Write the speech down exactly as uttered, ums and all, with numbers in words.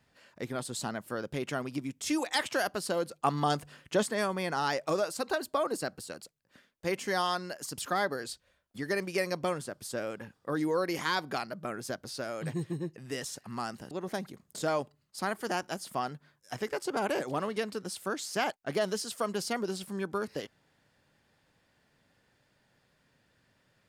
You can also sign up for the Patreon. We give you two extra episodes a month, just Naomi and I, although sometimes bonus episodes. Patreon subscribers, you're going to be getting a bonus episode, or you already have gotten a bonus episode this month. A little thank you. So sign up for that. That's fun. I think that's about it. Why don't we get into this first set? Again, this is from December. This is from your birthday.